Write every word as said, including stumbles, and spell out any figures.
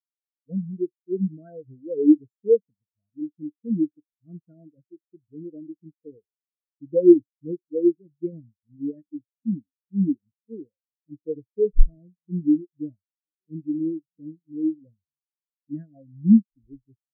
one hundred forty miles away, the source of the problem continues to compound efforts to bring it under control. Today, smoke rose again in reactors two, three, and four, and for the first time in Unit one. Engineers don't know why. Now, nuclear, the